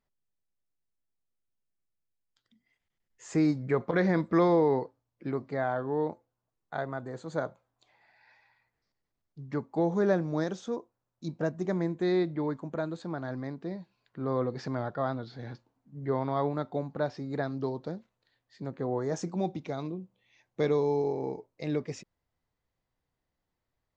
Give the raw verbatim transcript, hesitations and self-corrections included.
Sí, yo por ejemplo, lo que hago, además de eso, o sea, yo cojo el almuerzo y prácticamente yo voy comprando semanalmente lo, lo que se me va acabando. O sea, yo no hago una compra así grandota, sino que voy así como picando, pero en lo que sí.